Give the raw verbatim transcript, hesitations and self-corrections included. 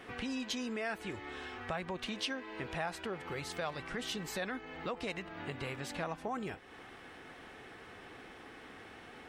P G Matthew, Bible teacher and pastor of Grace Valley Christian Center, located in Davis, California.